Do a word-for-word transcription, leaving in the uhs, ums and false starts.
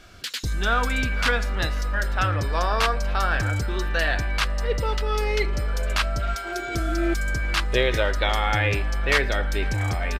Snowy Christmas. First time in a long time. How cool is that? Hey, Popeye. There's our guy. There's our big guy.